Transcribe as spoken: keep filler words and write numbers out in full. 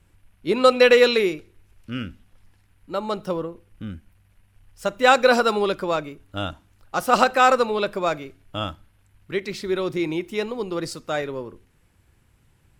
ಇನ್ನೊಂದೆಡೆಯಲ್ಲಿ ನಮ್ಮಂಥವರು ಸತ್ಯಾಗ್ರಹದ ಮೂಲಕವಾಗಿ, ಅಸಹಕಾರದ ಮೂಲಕವಾಗಿ ಬ್ರಿಟಿಷ್ ವಿರೋಧಿ ನೀತಿಯನ್ನು ಮುಂದುವರಿಸುತ್ತಾ ಇರುವವರು.